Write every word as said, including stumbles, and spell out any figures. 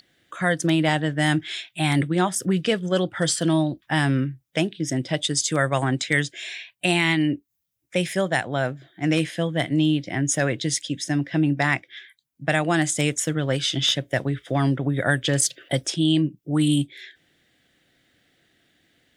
cards made out of them. And we also, we give little personal um, thank yous and touches to our volunteers, and they feel that love and they feel that need. And so it just keeps them coming back. But I want to say it's the relationship that we formed. We are just a team. We